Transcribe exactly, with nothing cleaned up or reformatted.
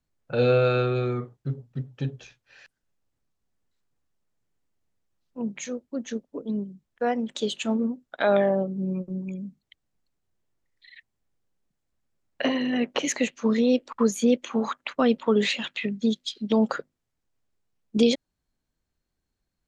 Euh, tut, tut, tut. Du coup, du coup, une bonne question. Euh, euh, qu'est-ce que je pourrais poser pour toi et pour le cher public? Donc, déjà,